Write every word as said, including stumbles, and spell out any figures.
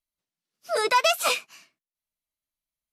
無駄です。